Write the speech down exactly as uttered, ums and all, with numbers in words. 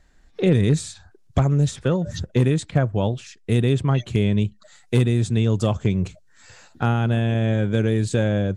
It is. Ban this filth. It is Kev Walsh. It is Mike Kearney. It is Neil Docking. And uh, there is uh,